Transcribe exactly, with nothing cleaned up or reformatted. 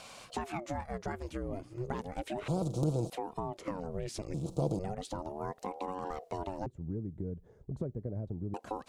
If you're, dri- driving through, uh, rather, if you have driven through Old Town recently, you've probably noticed all the work they're doing on that building. That's really good. Looks like they're going to have some really cool